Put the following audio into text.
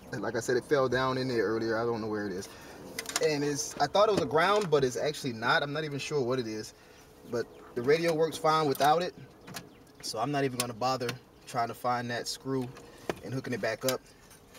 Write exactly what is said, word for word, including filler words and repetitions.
Like I said, it fell down in there earlier. I don't know where it is. And it's, I thought it was a ground, but it's actually not. I'm not even sure what it is. But the radio works fine without it. So I'm not even going to bother trying to find that screw and hooking it back up.